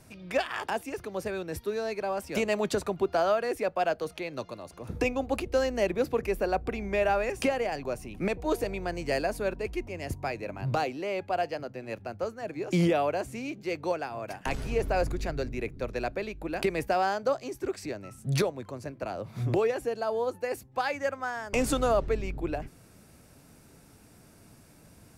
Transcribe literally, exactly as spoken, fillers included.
God. Así es como se ve un estudio de grabación. Tiene muchos computadores y aparatos que no conozco. Tengo un poquito de nervios porque esta es la primera vez que haré algo así. Me puse mi manilla de la suerte que tiene a Spider-Man. Bailé para ya no tener tantos nervios. Y ahora sí, llegó la hora. Aquí estaba escuchando el director de la película que me estaba dando instrucciones. Yo muy concentrado. Voy a hacer la voz de Spider-Man en su nueva película.